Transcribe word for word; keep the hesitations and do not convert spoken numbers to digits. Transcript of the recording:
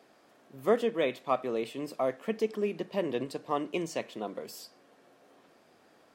Vertebrate populations are critically dependent upon insect numbers.